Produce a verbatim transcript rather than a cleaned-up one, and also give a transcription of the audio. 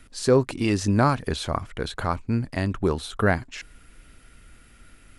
Silk is not as soft as cotton and will scratch.